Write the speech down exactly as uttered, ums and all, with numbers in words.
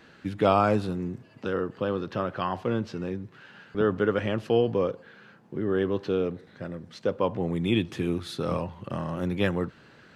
These guys, and they're playing with a ton of confidence, and they, they're a bit of a handful, but we were able to kind of step up when we needed to. So, uh, and again, we're